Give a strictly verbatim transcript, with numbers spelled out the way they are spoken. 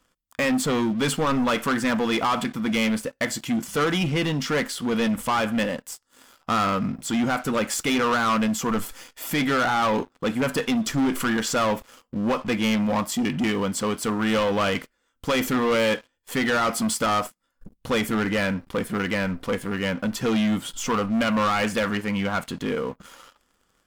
And so this one, like, for example, the object of the game is to execute thirty hidden tricks within five minutes. Um, so you have to, like, skate around and sort of figure out, like, you have to intuit for yourself what the game wants you to do. And so it's a real, like, play through it, figure out some stuff, play through it again, play through it again, play through it again, until you've sort of memorized everything you have to do.